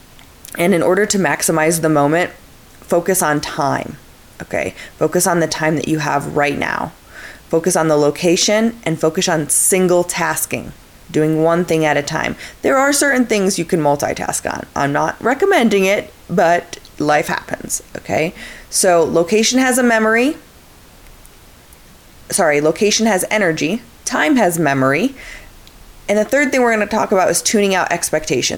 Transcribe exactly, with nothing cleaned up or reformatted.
And in order to maximize the moment, focus on time, okay? Focus on the time that you have right now. Focus on the location and focus on single tasking, doing one thing at a time. There are certain things you can multitask on. I'm not recommending it, but life happens, okay? So location has a memory. Sorry, location has energy. Time has memory. And the third thing we're going to talk about is tuning out expectations.